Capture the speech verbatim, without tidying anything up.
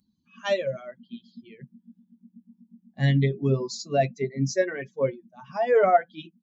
hierarchy here, and it will select it and center it for you. The hierarchy